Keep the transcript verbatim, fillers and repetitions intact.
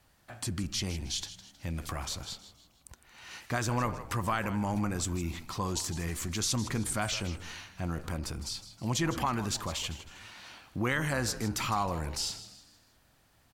to be changed in the process. Guys, I want to provide a moment as we close today for just some confession and repentance. I want you to ponder this question. Where has intolerance